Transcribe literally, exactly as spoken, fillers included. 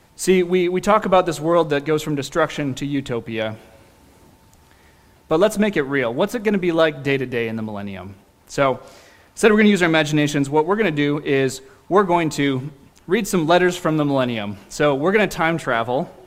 See, we, we talk about this world that goes from destruction to utopia, but let's make it real. What's it going to be like day to day in the millennium? So instead we're going to use our imaginations. What we're going to do is we're going to read some letters from the millennium. So we're going to time travel